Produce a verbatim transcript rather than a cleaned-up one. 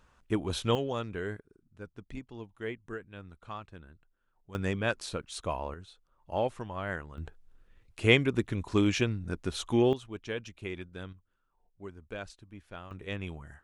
It was no wonder that the people of Great Britain and the continent, when they met such scholars, all from Ireland, came to the conclusion that the schools which educated them were the best to be found anywhere.